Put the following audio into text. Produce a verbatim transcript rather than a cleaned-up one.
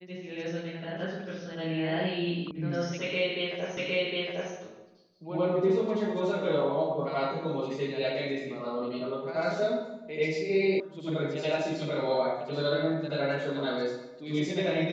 Sí, eso me encanta su personalidad y no sé qué piensas tú. Bueno, pienso muchas cosas, pero vamos por partes, como dice Jack el Destripador. Mira, lo que pasa es que su superficial así súper boba, que seguramente te lo han hecho alguna vez. Tú dices que también